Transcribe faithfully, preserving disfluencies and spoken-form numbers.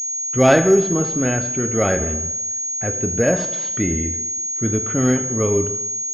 Drivers must master driving at the best speed for the current road